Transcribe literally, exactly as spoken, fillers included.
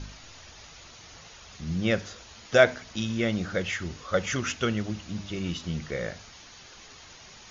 Нет, так и я не хочу. Хочу что-нибудь интересненькое.